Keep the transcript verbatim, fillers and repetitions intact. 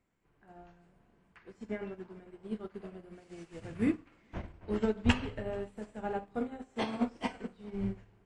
euh, aussi bien dans le domaine des livres que dans le domaine des, des revues. Aujourd'hui, euh, ça sera la première séance d'une